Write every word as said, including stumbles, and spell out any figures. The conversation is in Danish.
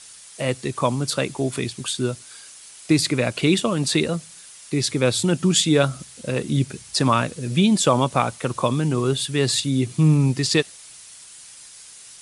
at komme med tre gode Facebook-sider. Det skal være caseorienteret. Det skal være sådan, at du siger, uh, Ib, til mig, vi er en sommerpark, kan du komme med noget? Så vil jeg sige, hmm, det ser